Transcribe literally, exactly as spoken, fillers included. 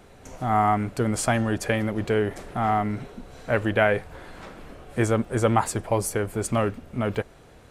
um, doing the same routine that we do um, every day is a is a massive positive. There's no no difference.